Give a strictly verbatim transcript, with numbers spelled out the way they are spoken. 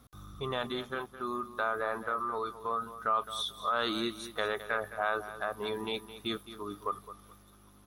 In addition to the random weapon drops, each character has a unique fifth weapon.